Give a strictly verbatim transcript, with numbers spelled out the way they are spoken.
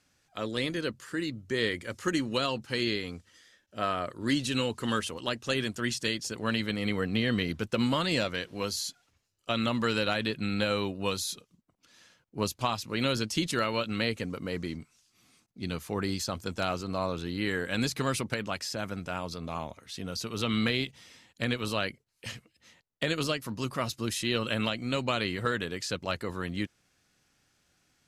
I landed a pretty big, a pretty well-paying uh, regional commercial. It like played in three states that weren't even anywhere near me, but the money of it was a number that I didn't know was was possible. You know, as a teacher, I wasn't making, but maybe, you know, forty something thousand dollars a year, and this commercial paid like seven thousand dollars. You know, so it was amazing, and it was like, and it was like for Blue Cross Blue Shield, and like nobody heard it except like over in Utah.